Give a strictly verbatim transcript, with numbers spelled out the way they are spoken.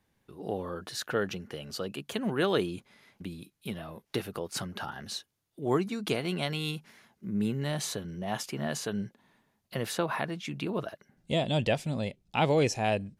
or discouraging things, like it can really be, you know, difficult sometimes. Were you getting any meanness and nastiness? And and if so, how did you deal with it? Yeah, no, definitely. I've always had